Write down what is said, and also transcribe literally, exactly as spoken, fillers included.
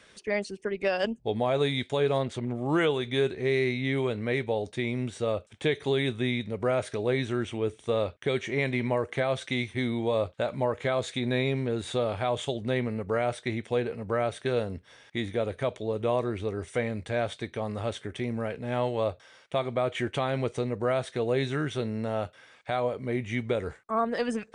experience is pretty good. Well, Miley, you played on some really good A A U and Mayball teams, uh, particularly the Nebraska Lasers with uh, Coach Andy Markowski, who uh, that Markowski name is a household name in Nebraska. He played at Nebraska, and he's got a couple of daughters that are fantastic on the Husker team right now. Uh, talk about your time with the Nebraska Lasers and uh, how it made you better. Um, it was